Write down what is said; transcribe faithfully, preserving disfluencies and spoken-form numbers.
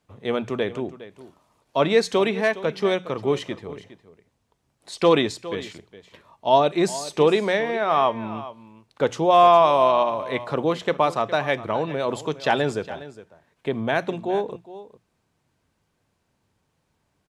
Even today to. और ये story है कछुए और खरगोश की थ्योरी, स्टोरी स्पेशली। और इस स्टोरी में कछुआ एक खरगोश के पास आता है ग्राउंड में और उसको चैलेंज देता है कि मैं तुमको